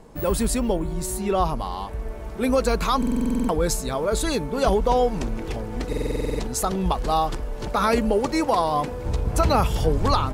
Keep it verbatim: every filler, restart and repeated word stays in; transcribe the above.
有少少冇意思啦，係嘛？另外就係探頭嘅時候咧，雖然都有好多唔同嘅生物啦，但係冇啲話真係好難